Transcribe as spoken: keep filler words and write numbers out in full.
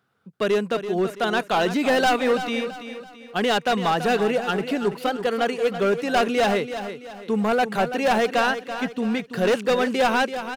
पर्यंत पोहोचताना काळजी घ्यायला हवी होती. आणि आता माझ्या घरी आणखी नुकसान करणारी एक गळती लागली आहे. तुम्हाला खात्री आहे का की तुम्ही खरेच गवंडी आहात?